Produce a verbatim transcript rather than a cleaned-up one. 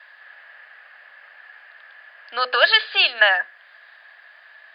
Ну тоже сильная.